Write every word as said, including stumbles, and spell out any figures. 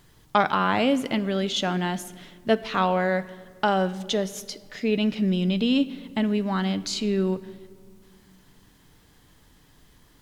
our eyes and really shown us the power of just creating community, and we wanted to